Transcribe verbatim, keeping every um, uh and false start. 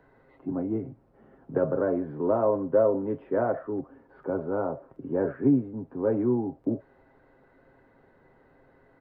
моей. Добра и зла он дал мне чашу, сказав: я жизнь твою у